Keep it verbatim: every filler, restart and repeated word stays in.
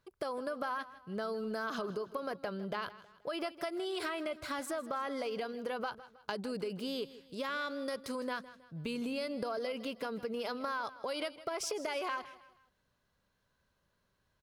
ꯇꯧꯅꯕ ꯅꯧꯅ ꯍꯧꯗꯣꯛꯄ ꯃꯇꯝꯗ ꯑꯣꯏꯔꯛꯀꯅꯤ ꯍꯥꯏꯅ ꯊꯥꯖꯕ ꯂꯩꯔꯝꯗ꯭ꯔꯕ ꯑꯗꯨꯗꯒꯤ ꯌꯥꯝꯅ ꯊꯨꯅ ꯕꯤꯂꯤꯌꯟ ꯗꯣꯂꯔꯒꯤ ꯀꯝꯄꯅꯤ ꯑꯃ ꯑꯣꯏꯔꯛꯄ ꯑꯁꯤꯗ ꯑꯩꯍꯥꯛ